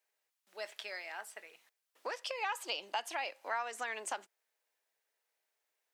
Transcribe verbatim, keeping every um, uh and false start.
With curiosity. With curiosity. That's right. We're always learning something.